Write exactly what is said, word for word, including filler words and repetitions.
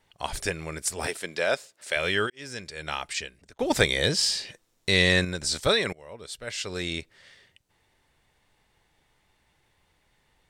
Often when it's life and death, failure isn't an option. The cool thing is, in the civilian world, especially